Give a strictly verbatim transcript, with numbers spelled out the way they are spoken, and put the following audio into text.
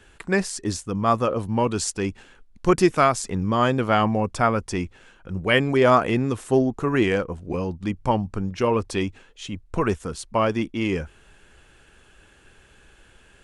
Meekness is the mother of modesty, putteth us in mind of our mortality, and when we are in the full career of worldly pomp and jollity, she putteth us by the ear.